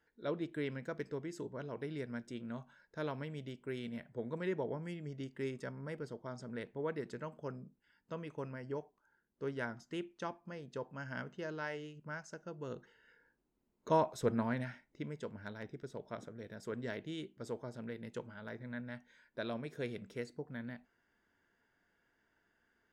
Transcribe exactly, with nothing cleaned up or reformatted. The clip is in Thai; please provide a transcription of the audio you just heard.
แล้วดีกรีมันก็เป็นตัวพิสูจน์ว่าเราได้เรียนมาจริงเนาะถ้าเราไม่มีดีกรีเนี่ยผมก็ไม่ได้บอกว่าไม่มีดีกรีจะไม่ประสบความสำเร็จเพราะว่าเดี๋ยวจะต้องคนต้องมีคนมายกตัวอย่างสตีฟจ็อบส์ไม่จบมหาวิทยาลัยมาร์ค ซักเคอร์เบิร์กก็ส่วนน้อยนะที่ไม่จบมหาลัยที่ประสบความสำเร็จนะส่วนใหญ่ที่ประสบความสำเร็จในจบมหาลัยทั้งนั้นนะแต่เราไม่เคยเห็นเคสพวกนั้นนะ